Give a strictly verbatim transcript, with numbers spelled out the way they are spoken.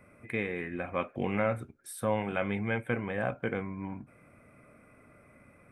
que las vacunas son la misma enfermedad, pero en